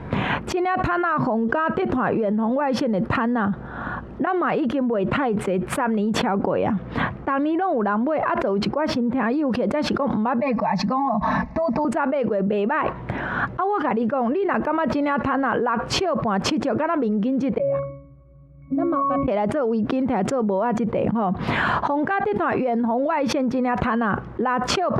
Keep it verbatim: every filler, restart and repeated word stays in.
这领摊仔逢甲得看远红外线的摊仔，咱嘛已经卖太济，十年超过啊。逐年拢有人买，啊，就有一寡新听友或者是讲毋捌买过，也是讲吼拄拄才买过袂歹。啊，我甲你讲，你若感觉这领摊仔六尺半七尺，敢若面巾即块啊。咱嘛有甲摕来做围巾，摕来做帽仔即块吼。逢甲得看远红外线这领摊仔六尺